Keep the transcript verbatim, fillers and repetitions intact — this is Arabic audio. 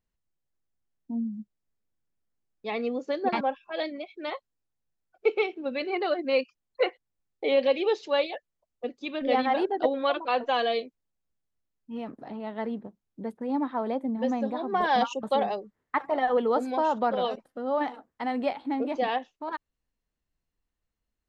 مم. يعني وصلنا يعني لمرحلة ان احنا ما بين هنا وهناك. هي غريبة شوية، تركيبة هي غريبة، غريبة بس أول هي مرة تعدي محاولات. عليا. هي هي غريبة بس هي محاولات ان هم بس ينجحوا هما بأنواع شطار بسيطة. قوي. حتى لو هما الوصفة بره شطار. فهو انا نجح احنا انتي نجحنا. عارفة، هو